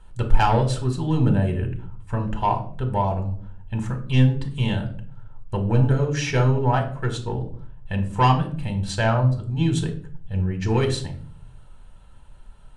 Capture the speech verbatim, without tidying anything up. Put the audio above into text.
The palace was illuminated from top to bottom and from end to end. The windows shone like crystal, and from it came sounds of music and rejoicing.